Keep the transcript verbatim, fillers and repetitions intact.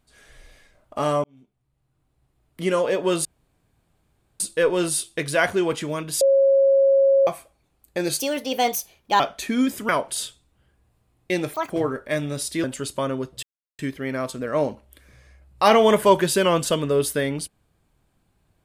Um, you know, it was, it was exactly what you wanted to see. And the Steelers defense got two three outs in the fourth quarter, and the Steelers responded with two, two three and outs of their own. I don't want to focus in on some of those things